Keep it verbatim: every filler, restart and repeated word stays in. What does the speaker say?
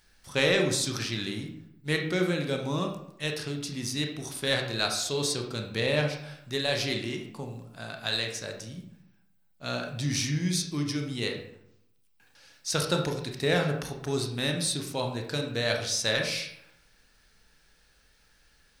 frais ou surgelés, mais ils peuvent également être utilisés pour faire de la sauce au canneberge, de la gelée, comme euh, Alex a dit, euh, du jus ou du miel. Certains producteurs le proposent même sous forme de canneberge sèche.